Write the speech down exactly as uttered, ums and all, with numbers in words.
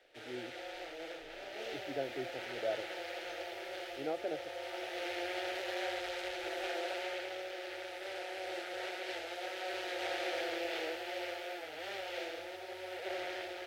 if you, if you don't do something about it. You're not going to...